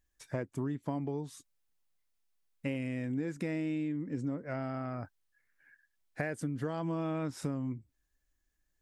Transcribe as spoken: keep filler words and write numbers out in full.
had three fumbles. And this game is no uh, had some drama, some